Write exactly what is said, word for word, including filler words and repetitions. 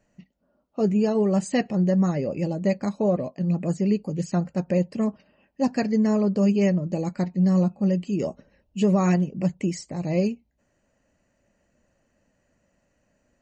Hodiaŭ la sepan de majo je la deka horo en la Baziliko de Sankta Petro, la kardinalo dojeno de la kardinala kolegio Giovanni Battista Rei